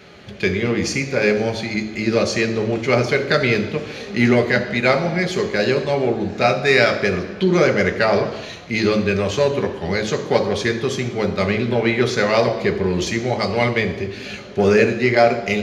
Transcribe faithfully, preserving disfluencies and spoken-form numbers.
tenido visitas, hemos ido haciendo muchos acercamientos y lo que aspiramos es eso, que haya una voluntad de apertura de mercado y donde nosotros con esos cuatrocientos cincuenta mil novillos cebados que producimos anualmente poder llegar en